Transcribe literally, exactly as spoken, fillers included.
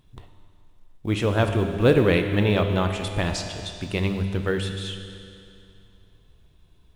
We shall have to obliterate many obnoxious passages, beginning with the verses.